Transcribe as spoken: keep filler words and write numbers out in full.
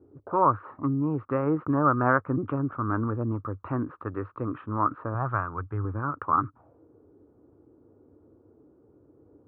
Of course, in these days, no American gentleman with any pretense to distinction whatsoever would be without one.